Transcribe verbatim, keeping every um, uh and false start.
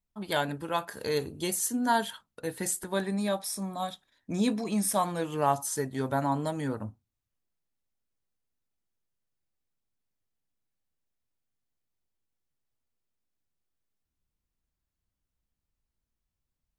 Yani bırak e, geçsinler, e, festivalini yapsınlar. Niye bu insanları rahatsız ediyor, ben anlamıyorum.